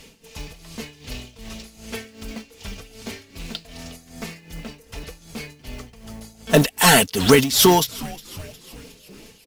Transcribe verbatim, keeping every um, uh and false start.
And add the ready sauce